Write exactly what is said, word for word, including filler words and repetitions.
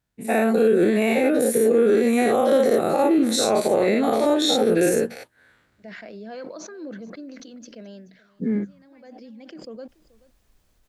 يعني بس الرياضة أمتع طريقة شغل. ده حقيقي، هيبقوا اصلا مرهقين ليكي انت كمان، وعايزين يناموا بدري، هناك الخروجات